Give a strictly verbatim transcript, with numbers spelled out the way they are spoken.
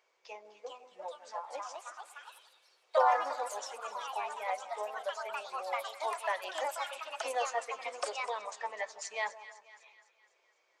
Gençlik González, todas nosotros tenemos cualidades, todo el mundo tenemos fortalezas que nos hacen que nosotros podamos cambiar la sociedad.